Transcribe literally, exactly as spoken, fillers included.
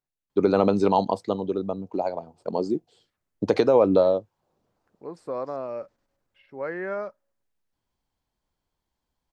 دول اللي انا بنزل معاهم اصلا، ودول اللي بعمل كل حاجه معاهم، فاهم قصدي؟ انت كده ولا؟ بص انا شويه